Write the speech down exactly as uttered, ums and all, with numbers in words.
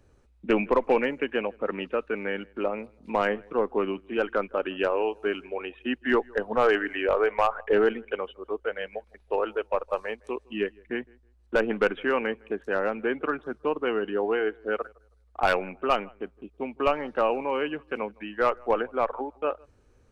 de un proponente que nos permita tener el plan maestro de acueducto y alcantarillado del municipio. Es una debilidad de más, Evelyn, que nosotros tenemos en todo el departamento, y es que las inversiones que se hagan dentro del sector debería obedecer a un plan, que existe un plan en cada uno de ellos que nos diga cuál es la ruta